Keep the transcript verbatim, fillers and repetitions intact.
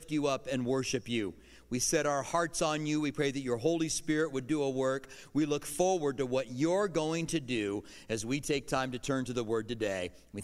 you up and worship you. We set our hearts on you. We pray that your Holy Spirit would do a work. We look forward to what you're going to do as we take time to turn to the Word today. We